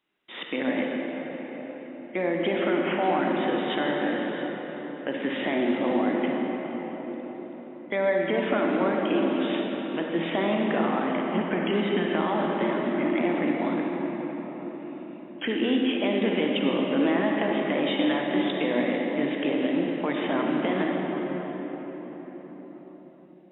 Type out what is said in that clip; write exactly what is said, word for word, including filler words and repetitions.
Spirit, there are different forms of service with the same Lord. There are different workings, but the same God who produces all of them in everyone. To each individual, the manifestation of the Spirit is given for some benefit.